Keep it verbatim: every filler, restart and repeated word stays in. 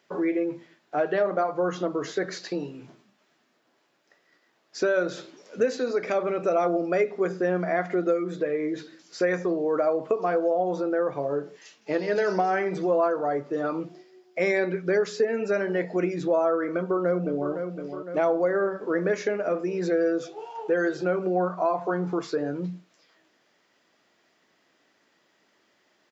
reading uh, down about verse number sixteen. It says, "This is the covenant that I will make with them after those days, saith the Lord. I will put my laws in their heart, and in their minds will I write them. And their sins and iniquities will I remember no more. Now where remission of these is, there is no more offering for sin.